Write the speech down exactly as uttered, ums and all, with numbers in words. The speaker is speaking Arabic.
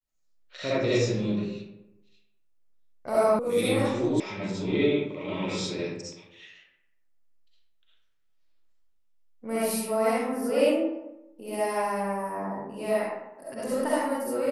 خدت اس الموديل. فين الفلوس؟ احمد زويل ولا انور السادات؟ ماشي، هو يا احمد زويل يا يا دكتور احمد زويل